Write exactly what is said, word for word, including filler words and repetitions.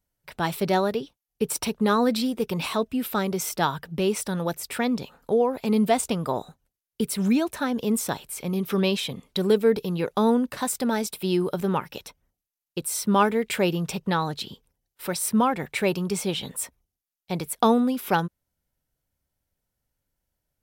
By Fidelity, it's technology that can help you find a stock based on what's trending or an investing goal. It's real-time insights and information delivered in your own customized view of the market. It's smarter trading technology for smarter trading decisions. And it's only from